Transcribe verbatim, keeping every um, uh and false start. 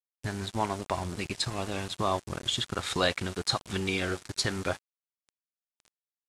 And there's one on the bottom of the guitar there as well, where it's just got a flaking of the top veneer of the timber.